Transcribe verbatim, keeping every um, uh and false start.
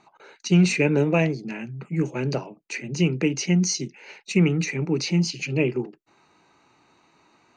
经玄门湾以南，玉环岛全境被迁弃，居民全部迁徙至内陆。